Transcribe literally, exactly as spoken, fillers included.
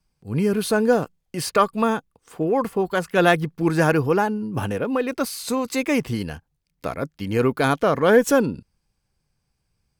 उनीहरूसँग स्टकमा फोर्ड फोकसका लागि पुर्जाहरू होलान् भनेर मैले त सोचेकै थिइनँ, तर तिनीहरूकहाँ त रहेछन्।